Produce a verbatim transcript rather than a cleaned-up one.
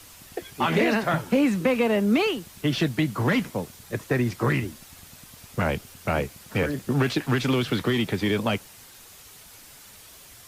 On his terms. He's bigger than me. He should be grateful. Instead, he's greedy. Right, right. Yeah. Richard, Richard Lewis was greedy because he didn't like